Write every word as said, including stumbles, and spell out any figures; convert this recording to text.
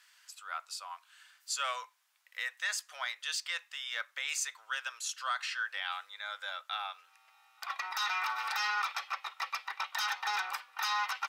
throughout the song. So at this point, just get the uh, basic rhythm structure down. You know, the um